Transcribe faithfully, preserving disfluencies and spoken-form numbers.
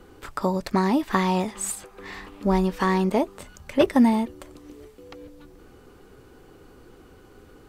called My Files. When you find it, click on it.